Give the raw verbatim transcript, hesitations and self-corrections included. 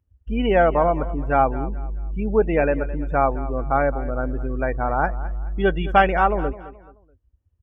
kýတွေကတော့ဘာမှမထူးခြားဘူး keyword တွေကလည်းမထူးခြားဘူးကျွန်တော်ထားတဲ့ပုံစံတိုင်းမျိုးလိုက်ထားလိုက်ပြီးတော့ဒီ file တွေအားလုံးလည်း